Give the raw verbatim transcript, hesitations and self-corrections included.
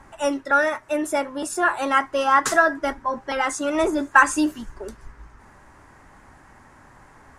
entró en servicio en la Teatro de Operaciones del Pacífico.